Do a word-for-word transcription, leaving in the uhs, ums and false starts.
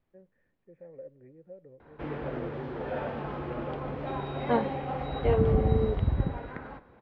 Chứ sao lại em nghĩ như thế được? À, em